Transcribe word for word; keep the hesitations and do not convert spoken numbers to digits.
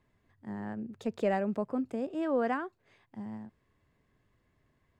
uh, chiacchierare un po' con te. E ora uh,